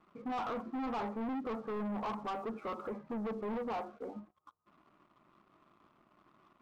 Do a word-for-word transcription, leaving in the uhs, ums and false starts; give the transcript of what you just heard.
основательным по своему охвату, четкости, детализации.